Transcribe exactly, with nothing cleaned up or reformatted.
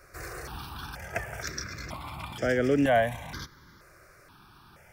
ไปกันรุ่นใหญ่